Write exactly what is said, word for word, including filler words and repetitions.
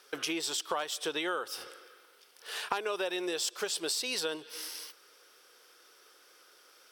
of Jesus Christ to the earth. I know that in this Christmas season,